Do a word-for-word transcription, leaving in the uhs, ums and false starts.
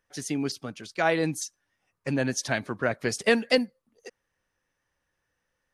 practicing with Splinter's guidance, and then it's time for breakfast. And and